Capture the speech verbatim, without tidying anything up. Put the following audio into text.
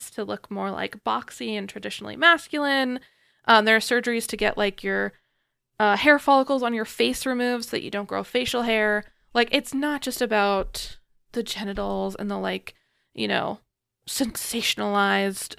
to look more like boxy and traditionally masculine. Um, there are surgeries to get like your uh, hair follicles on your face removed so that you don't grow facial hair. Like, it's not just about the genitals and the, like, you know, sensationalized